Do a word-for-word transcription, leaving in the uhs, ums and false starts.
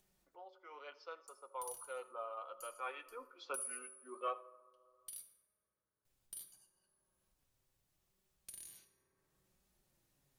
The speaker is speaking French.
Tu penses que Orelsan, ça s'apparenterait à de la, à de la variété ou plus à du, du rap?